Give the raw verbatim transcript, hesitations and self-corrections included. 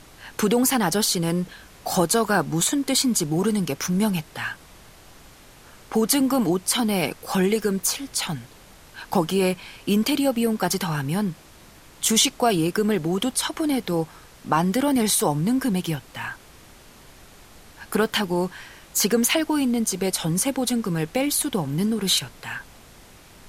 부동산 아저씨는 거저가 무슨 뜻인지 모르는 게 분명했다. 보증금 오천에 권리금 칠천, 거기에 인테리어 비용까지 더하면 주식과 예금을 모두 처분해도 만들어낼 수 없는 금액이었다. 그렇다고 지금 살고 있는 집의 전세 보증금을 뺄 수도 없는 노릇이었다.